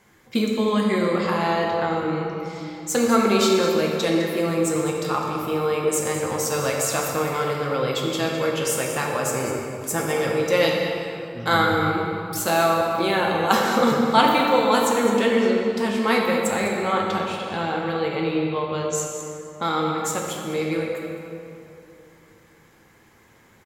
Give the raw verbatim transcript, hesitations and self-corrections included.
people who had um, some combination of like gender feelings and like toppy feelings, and also like stuff going on in the relationship where just like that wasn't something that we did. Um, so yeah, a lot, a lot of people, lots of different genders have touched my bits. I have not touched uh, really any vulvas, um, except maybe like